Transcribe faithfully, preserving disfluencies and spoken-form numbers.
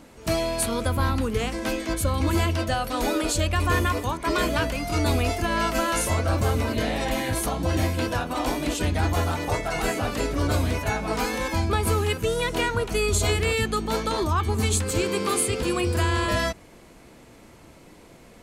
Só dava a mulher, só a mulher que dava. Homem chegava na porta, mas lá dentro não entrava. Só dava a mulher, só a mulher que dava. Homem chegava na porta, mas lá dentro não entrava. Mas o Ripinha, que é muito enxerido, botou logo o vestido e conseguiu entrar.